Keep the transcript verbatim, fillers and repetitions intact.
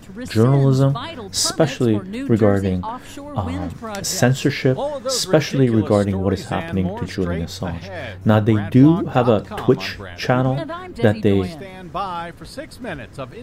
journalism, especially regarding um, censorship, especially regarding what is happening to Julian Assange. Now, they do have a Twitch channel that they